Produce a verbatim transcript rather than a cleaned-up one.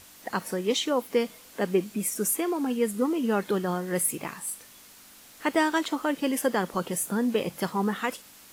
افزایش یافته و به بیست و سه ممیز دو میلیارد دلار رسیده است. حداقل چهار کلیسا در پاکستان به اتهام حد